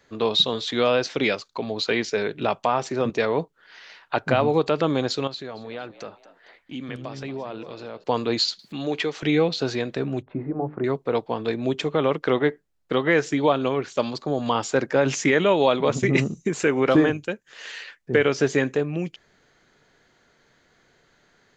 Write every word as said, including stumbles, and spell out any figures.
Cuando son ciudades frías, como usted dice, La Paz y Santiago. Acá Ujú. Bogotá también es una ciudad muy alta y me pasa igual, o sea, cuando hay s- mucho frío se siente muchísimo frío, pero cuando hay mucho calor creo que creo que es igual, ¿no? Estamos como más cerca del cielo o algo así, Ujú. Sí, seguramente, sí. pero se siente mucho